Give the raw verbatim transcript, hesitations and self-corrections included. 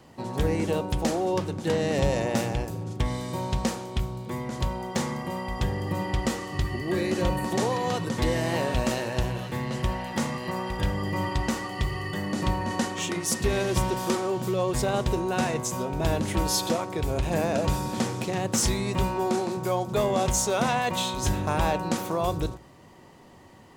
Wait up for the dad. Wait up for the dad. She stirs the brew, blows out the lights, the mantra's stuck in her head. Can't see the moon, don't go outside, she's hiding from the